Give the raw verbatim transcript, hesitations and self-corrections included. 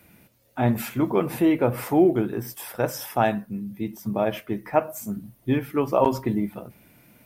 Ein flugunfähiger Vogel ist Fressfeinden, wie zum Beispiel Katzen, hilflos ausgeliefert.